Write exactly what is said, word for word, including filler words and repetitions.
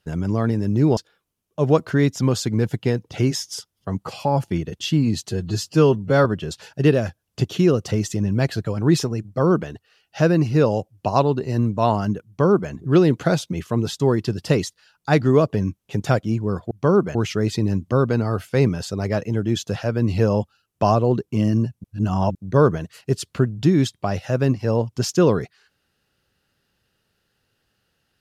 them and learning the nuance of what creates the most significant tastes, from coffee to cheese to distilled beverages. I did a tequila tasting in Mexico, and recently bourbon, Heaven Hill bottled in bond bourbon. It really impressed me from the story to the taste. I grew up in Kentucky where bourbon, horse racing and bourbon are famous, and I got introduced to Heaven Hill bottled in knob bourbon. It's produced by Heaven Hill Distillery.